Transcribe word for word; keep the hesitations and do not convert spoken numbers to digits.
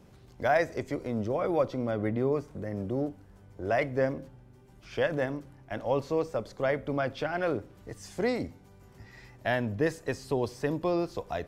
Guys, if you enjoy watching my videos, then do like them, share them, and also subscribe to my channel. It's free. And this is so simple, so I